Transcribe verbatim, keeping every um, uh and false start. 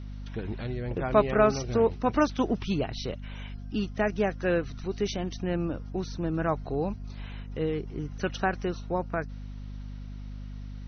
ani rękami, po prostu, ani po prostu upija się. I tak jak w dwa tysiące ósmym roku co czwarty chłopak